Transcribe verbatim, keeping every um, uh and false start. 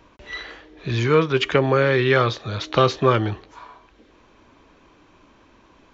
звездочка моя ясная стас намин